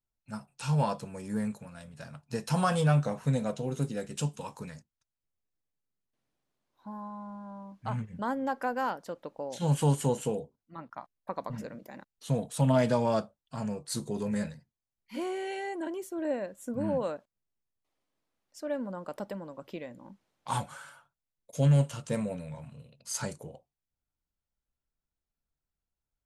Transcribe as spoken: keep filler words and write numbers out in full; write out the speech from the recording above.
な、タワーとも言えんくもないみたいな。で、たまになんか船が通るときだけちょっと開くねはあ。ん。うあ、ん。真ん中がちょっとこそうそうそうそう。なんかパカパう。うん。カするみたいな。そう、その間は、あの、通行止めやねへえ、何それ、すん。うん。ごい。それもなんか建物が綺麗な。あ、この建物がもう最高。